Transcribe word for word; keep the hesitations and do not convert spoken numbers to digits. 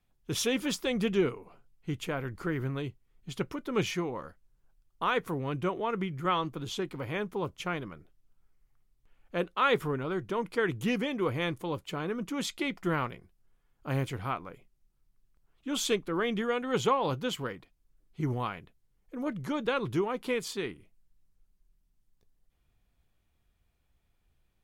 "The safest thing to do," he chattered cravenly, "is to put them ashore. I, for one, don't want to be drowned for the sake of a handful of Chinamen." "And I, for another, don't care to give in to a handful of Chinamen to escape drowning," I answered hotly. "You'll sink the Reindeer under us all at this rate," he whined, "and what good that'll do I can't see."